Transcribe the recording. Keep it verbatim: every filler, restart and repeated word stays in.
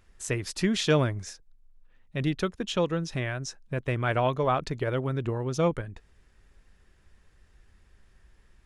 saves two shillings. And he took the children's hands, that they might all go out together when the door was opened.